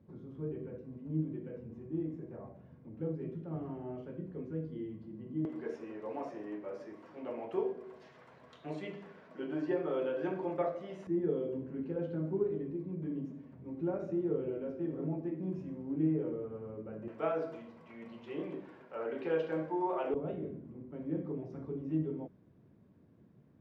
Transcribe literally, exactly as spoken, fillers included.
que ce soit des platines vinyles ou des platines C D, et cetera. Donc là, vous avez tout un chapitre comme ça qui est, qui est dédié donc à ces, vraiment ces, bah, ces fondamentaux. Ensuite, le deuxième, la deuxième grande partie, c'est euh, donc le calage tempo et les techniques de mix. Donc là, c'est euh, l'aspect vraiment technique, si vous voulez, euh, bah, des bases du, du DJing. Euh, le calage tempo à l'oreille, donc manuel, comment synchroniser deux morceaux.